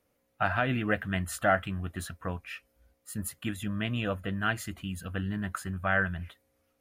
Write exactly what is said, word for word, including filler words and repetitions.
I highly recommend starting with this approach, since it gives you many of the niceties of a Linux environment.